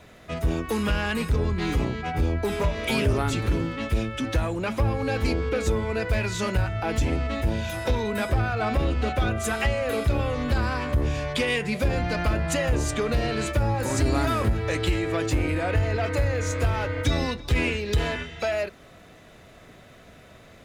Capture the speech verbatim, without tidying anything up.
Un manicomio un po' illogico, tutta una fauna di persone, personaggi, una pala molto pazza e rotonda che diventa pazzesco nello spazio e chi fa girare la testa a tutti le persone.